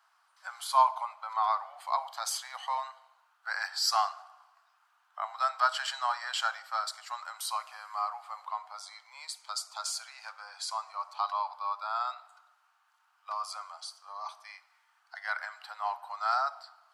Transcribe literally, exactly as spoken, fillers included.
امساک به معروف او تسریح به احسان. فرمودن وجهش این آیه شریفه است که چون امساک معروف امکان پذیر نیست، پس تسریح به احسان یا طلاق دادن لازم است و وقتی اگر امتناع کند